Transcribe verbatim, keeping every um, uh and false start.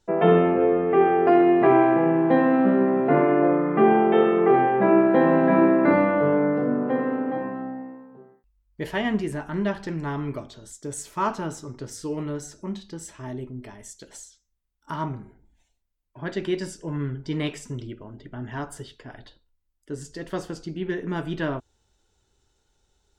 Wir feiern diese Andacht im Namen Gottes, des Vaters und des Sohnes und des Heiligen Geistes. Amen. Heute geht es um die Nächstenliebe und die Barmherzigkeit. Das ist etwas, was die Bibel immer wieder